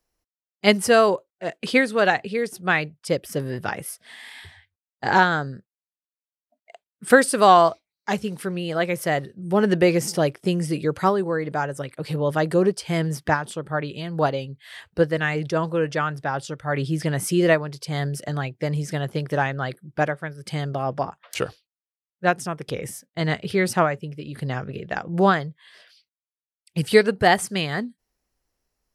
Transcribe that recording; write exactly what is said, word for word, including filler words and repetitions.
And so uh, here's what I, here's my tips of advice. Um, first of all, I think for me, like I said, one of the biggest like things that you're probably worried about is like, okay, well, if I go to Tim's bachelor party and wedding, but then I don't go to John's bachelor party, he's going to see that I went to Tim's and like, then he's going to think that I'm like better friends with Tim, blah, blah. Sure. That's not the case. And uh, here's how I think that you can navigate that. One, if you're the best man,